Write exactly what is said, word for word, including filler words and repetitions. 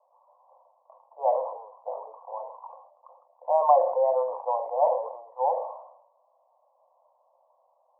Yeah, this is the weak point. And my battery is going dead as usual.